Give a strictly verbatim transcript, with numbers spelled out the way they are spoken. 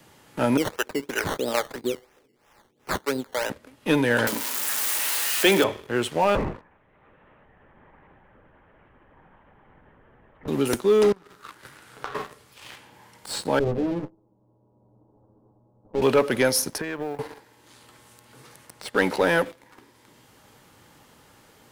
On this particular cell, I forget spring clamp in there. And bingo, there's one. A little bit of glue. Slide it in. Hold it up against the table. Spring clamp.